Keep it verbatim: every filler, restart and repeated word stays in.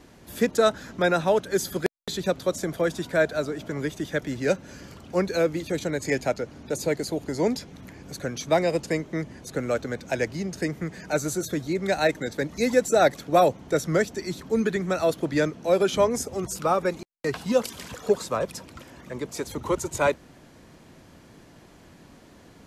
fitter, meine Haut ist frisch, ich habe trotzdem Feuchtigkeit, also ich bin richtig happy hier. Und äh, wie ich euch schon erzählt hatte, das Zeug ist hochgesund. Es können Schwangere trinken, es können Leute mit Allergien trinken. Also es ist für jeden geeignet. Wenn ihr jetzt sagt, wow, das möchte ich unbedingt mal ausprobieren, eure Chance. Und zwar, wenn ihr hier hochswiped, dann gibt es jetzt für kurze Zeit